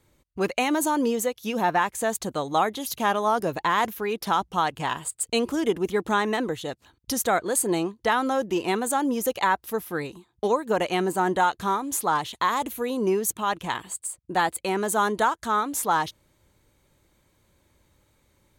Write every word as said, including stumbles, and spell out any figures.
With Amazon Music, you have access to the largest catalog of ad-free top podcasts included with your Prime membership. To start listening, download the Amazon Music app for free or go to amazon.com slash ad-free news podcasts. That's amazon.com slash